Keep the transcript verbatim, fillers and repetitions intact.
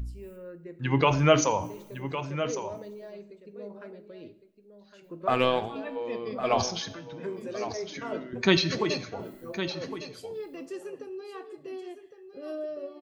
Niveau cardinal, ça va. Niveau cardinal, ça va. Alors, euh, alors ça, je sais pas du tout. Alors, ça, je sais pas. Quand il fait froid, il fait froid. Quand il fait froid, il fait froid.